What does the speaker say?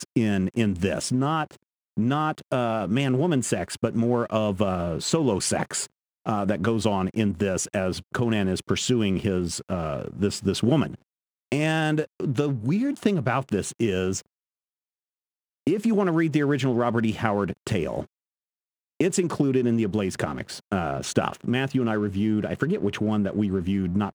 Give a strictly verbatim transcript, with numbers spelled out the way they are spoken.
in in this. Not not uh, man-woman sex, but more of uh, solo sex uh, that goes on in this as Conan is pursuing his uh, this this woman. And the weird thing about this is, if you want to read the original Robert E. Howard tale, it's included in the Ablaze Comics uh, stuff. Matthew and I reviewed, I forget which one that we reviewed not